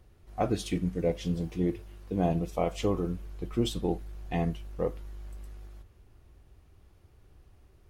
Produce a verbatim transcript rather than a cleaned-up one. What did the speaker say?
Other student productions include "The Man with Five Children", "The Crucible", and "Rope".